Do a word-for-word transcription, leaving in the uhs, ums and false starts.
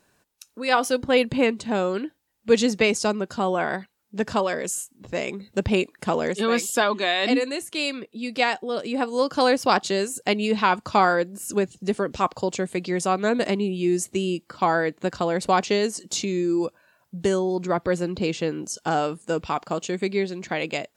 We also played Pantone, which is based on the color, the colors thing, the paint colors It thing. was so good. And in this game, you get little, you have little color swatches, and you have cards with different pop culture figures on them, and you use the card, the color swatches to build representations of the pop culture figures and try to get